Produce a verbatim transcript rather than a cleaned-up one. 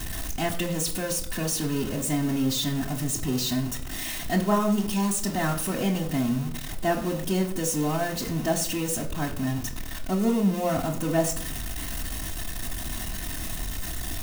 after his first cursory examination of his patient, and while he cast about for anything that would give this large, industrious apartment a little more of the rest